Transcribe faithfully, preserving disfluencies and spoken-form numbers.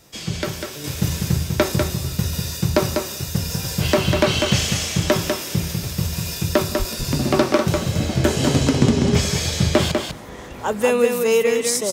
I've been with Vader since